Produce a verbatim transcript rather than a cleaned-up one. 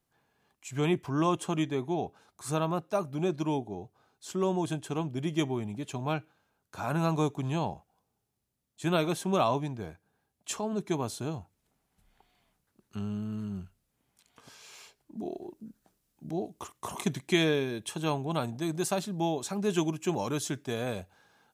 주변이 블러 처리되고 그 사람만 딱 눈에 들어오고 슬로우 모션처럼 느리게 보이는 게 정말 가능한 거였군요. 제 나이가 스물아홉인데 처음 느껴봤어요. 음, 뭐, 뭐, 그렇게 늦게 찾아온 건 아닌데, 근데 사실 뭐 상대적으로 좀 어렸을 때,